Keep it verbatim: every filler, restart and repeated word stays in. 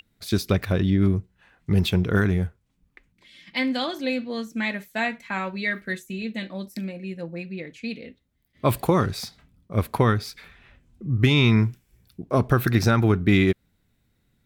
It's just like how you mentioned earlier. And those labels might affect how we are perceived and ultimately the way we are treated. Of course. Of course. Being a perfect example would be